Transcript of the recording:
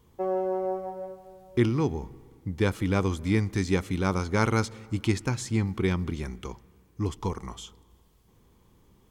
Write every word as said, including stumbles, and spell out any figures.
El lobo, de afilados dientes y afiladas garras y que está siempre hambriento, los cornos.